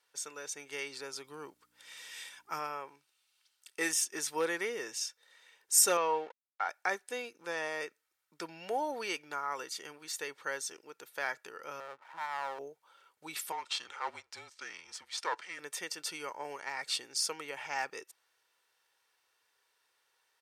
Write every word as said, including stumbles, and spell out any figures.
and less engaged as a group. Um, is is what it is. So I, I think that the more we acknowledge and we stay present with the factor of how we function, how we do things, if you start paying attention to your own actions, some of your habits,